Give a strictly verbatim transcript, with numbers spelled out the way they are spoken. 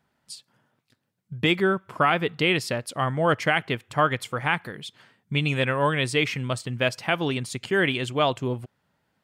Bigger private datasets are more attractive targets for hackers, meaning that an organization must invest heavily in security as well to avoid